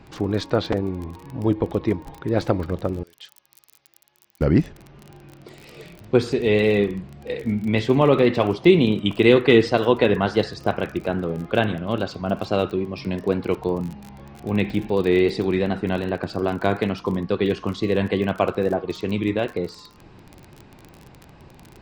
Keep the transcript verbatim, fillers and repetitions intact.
funestas en muy poco tiempo, que ya estamos notando, de hecho. ¿David? Pues eh, me sumo a lo que ha dicho Agustín y, y creo que es algo que además ya se está practicando en Ucrania, ¿no? La semana pasada tuvimos un encuentro con un equipo de seguridad nacional en la Casa Blanca que nos comentó que ellos consideran que hay una parte de la agresión híbrida que es